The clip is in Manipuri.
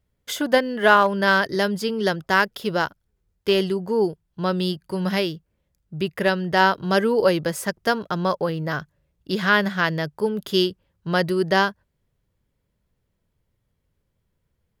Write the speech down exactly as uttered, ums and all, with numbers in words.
ꯃꯙꯨꯁꯨꯗꯟ ꯔꯥꯎꯅ ꯂꯝꯖꯤꯡ ꯂꯝꯇꯥꯛꯈꯤꯕ ꯇꯦꯂꯨꯒꯨ ꯃꯃꯤ ꯀꯨꯝꯍꯩ ꯕꯤꯀ꯭ꯔꯝꯗ ꯃꯔꯨ ꯑꯣꯏꯕ ꯁꯛꯇꯝ ꯑꯃ ꯑꯣꯏꯅ ꯏꯍꯥꯟ ꯍꯥꯟꯅ ꯀꯨꯝꯈꯤ, ꯃꯗꯨꯗ